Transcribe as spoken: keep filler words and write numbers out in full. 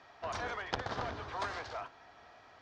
Enemies inside the perimeter.